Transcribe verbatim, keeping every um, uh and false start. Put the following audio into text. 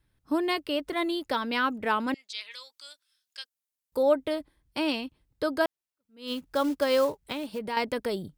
हुन केतिरनि ई कामयाबु ड्रामनि जहिड़ोकि कोट ऐं तुग़लक़ में कमु कयो ऐं हिदायत कई।